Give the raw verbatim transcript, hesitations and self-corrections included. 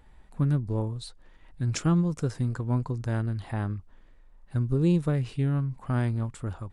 when it blows, and tremble to think of Uncle Dan and Ham, and believe I hear 'em crying out for help.